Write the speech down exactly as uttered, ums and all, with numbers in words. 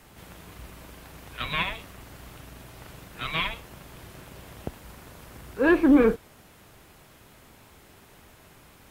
Hello? Hello? It's me.